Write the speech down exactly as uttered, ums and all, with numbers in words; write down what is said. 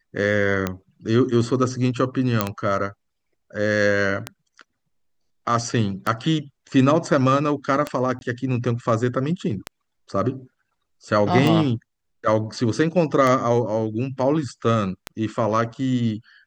É, eu, eu sou da seguinte opinião, cara. É, assim, aqui, final de semana, o cara falar que aqui não tem o que fazer, tá mentindo, sabe? Se Aham. alguém, al- se você encontrar al- algum paulistano e falar que